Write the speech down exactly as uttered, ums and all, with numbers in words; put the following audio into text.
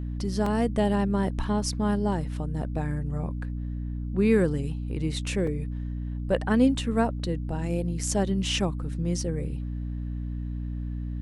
desired that I might pass my life on that barren rock, wearily, it is true, but uninterrupted by any sudden shock of misery.